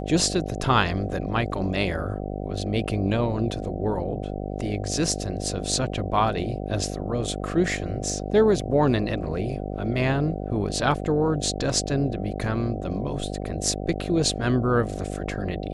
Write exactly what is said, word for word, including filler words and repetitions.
Just at the time that Michael Mayer was making known to the world the existence of such a body as the Rosicrucians, there was born in Italy a man who was afterwards destined to become the most conspicuous member of the fraternity.